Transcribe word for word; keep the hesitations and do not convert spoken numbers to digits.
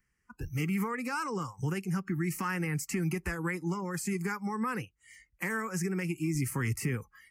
Maybe you've already got a loan. Well, they can help you refinance too and get that rate lower so you've got more money. Arrow is going to make it easy for you too.